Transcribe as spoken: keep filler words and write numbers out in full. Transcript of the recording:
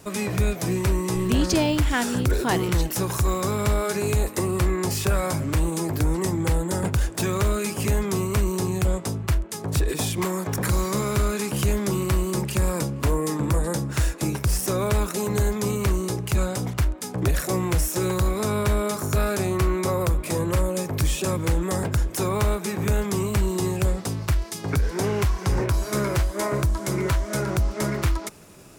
دی جی حمید خارجی. تو خالی این شهر میدونی منم جایی که میرم، چشمات کاری که میکرد با من هیچ ساقی نمیکرد. میخوام واسه آخرین با کنار تو شب من تابی بمیرم.